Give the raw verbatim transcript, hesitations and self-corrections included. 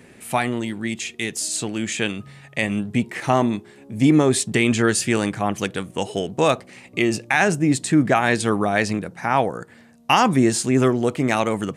finally reach its solution and become the most dangerous feeling conflict of the whole book is as these two guys are rising to power, obviously they're looking out over the